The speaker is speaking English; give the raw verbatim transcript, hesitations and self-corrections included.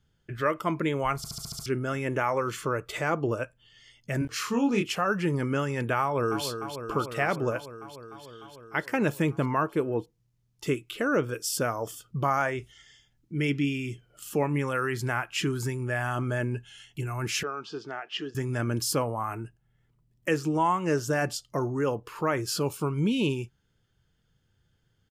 A drug company wants a million dollars for a tablet, and truly charging a million dollars per tablet, I kind of think the market will take care of itself by maybe formularies not choosing them and, you know, insurance is not choosing them and so on, as long as that's a real price. So for me,